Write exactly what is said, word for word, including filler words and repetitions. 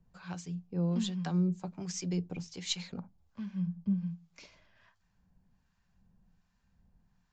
dochází, jo, mm-hmm. že tam fakt musí být prostě všechno. Mm-hmm.